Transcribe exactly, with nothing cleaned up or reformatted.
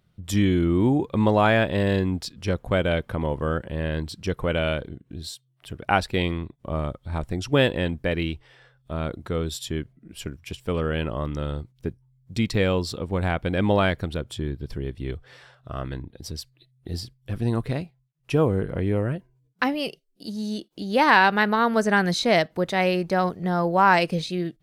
do Malaya and Jaquetta come over, and Jaquetta is sort of asking uh, how things went, and Betty uh, goes to sort of just fill her in on the, the details of what happened, and Malaya comes up to the three of you um, and, and says, is everything okay? Joe, are, are you all right? I mean, y- yeah, my mom wasn't on the ship, which I don't know why, because you